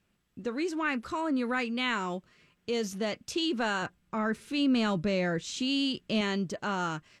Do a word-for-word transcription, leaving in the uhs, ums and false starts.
the reason why I'm calling you right now is that Tiva, our female bear, she and uh,